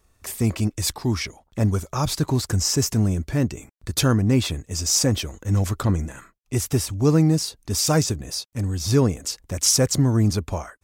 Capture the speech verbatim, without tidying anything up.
Thinking is crucial, and with obstacles consistently impending, determination is essential in overcoming them. It's this willingness, decisiveness, and resilience that sets Marines apart.